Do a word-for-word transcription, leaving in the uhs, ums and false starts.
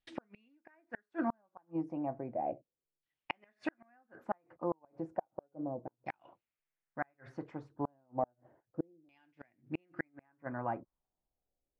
For me, you guys, there's certain oils I'm using every day. And there's certain oils that's like, oh, I just got bergamot back out, right? Or citrus bloom or green mandarin. Me and green mandarin are like